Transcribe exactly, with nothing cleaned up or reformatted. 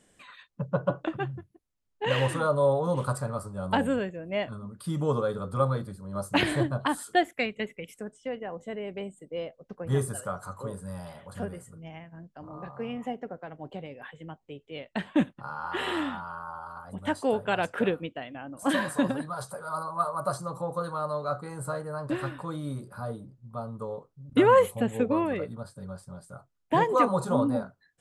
いや、もうそれはあの、各々価値観ありますんで、ああ、そうの、ですよね。あの、キーボードがいいとかドラムがいいという人もいますんで。あ、確かに確かに。ちょっと私はじゃあおしゃれベースで男にベースですか？なったらちょっかっこいいですと、ね。おしゃそうでれベース。すね。なんかもう学園祭あとかからもうキャリアが始まっていて、あ、ああ、もう他いました、い校から来るました。みたいな、あの、そうそうそう、いました。あの、わ私の高校でもあの、学園祭でなんかかっこいい、はい、バンド、いま男女した、混合バンドすごい。がいました、いました、いました。僕は男女もちろんね、混合。